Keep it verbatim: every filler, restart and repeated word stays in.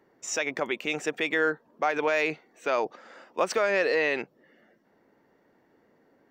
Second Kofi Kingston figure, by the way. So let's go ahead and